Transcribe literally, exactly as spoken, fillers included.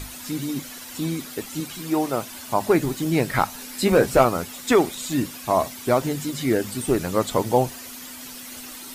G P G G P U 呢，好，绘图晶片卡，基本上呢就是好聊天机器人之所以能够成功